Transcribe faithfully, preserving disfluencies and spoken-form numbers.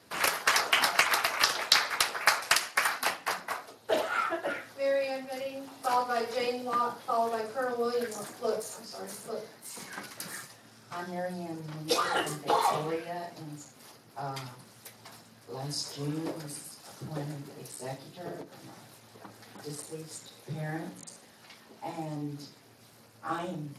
Mary Ann Gooding, followed by Jane Locke, followed by Colonel William Look. I'm sorry, Look. I'm Mary Ann from Victoria, and uh, last June was appointed executor of my deceased parents, and I am